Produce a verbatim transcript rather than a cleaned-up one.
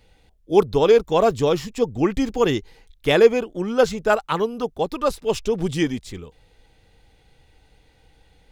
ওর দলের করা জয়সূচক গোলটির পরে ক্যালেবের উল্লাসই তার আনন্দ কতটা স্পষ্ট বুঝিয়ে দিচ্ছিল।